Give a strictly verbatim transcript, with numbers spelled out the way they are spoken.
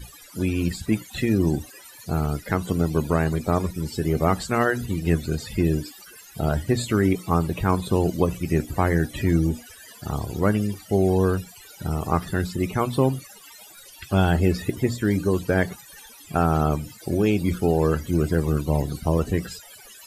we speak to uh, Councilmember Brian McDonald from the City of Oxnard. He gives us his uh, history on the council, what he did prior to uh, running for uh, Oxnard City Council. Uh, his history goes back um, way before he was ever involved in politics.